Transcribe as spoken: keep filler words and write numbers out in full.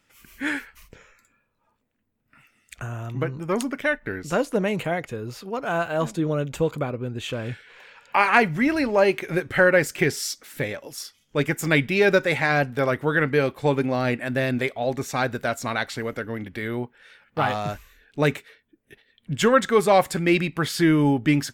Um, but those are the characters. Those are the main characters. What uh, else do you want to talk about in the show? I really like that Paradise Kiss fails. Like, it's an idea that they had. They're like, we're going to build a clothing line, and then they all decide that that's not actually what they're going to do. Right. Uh, like, George goes off to maybe pursue being